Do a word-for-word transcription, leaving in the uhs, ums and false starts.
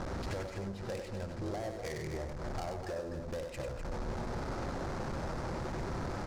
Start your inspection of the lab area. I'll go and fetch her.